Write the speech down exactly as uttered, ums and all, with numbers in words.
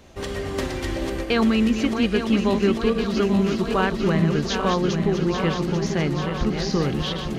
É uma iniciativa que envolveu todos os alunos do quarto ano das escolas públicas do concelho, professores,